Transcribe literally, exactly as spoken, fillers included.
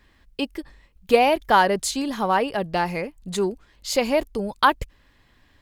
ਇੱਕ ਗ਼ੈਰ ਕਾਰਜਸ਼ੀਲ ਹਵਾਈ ਅੱਡਾ ਹੈ ਜੋ ਸ਼ਹਿਰ ਤੋਂ ਅੱਠ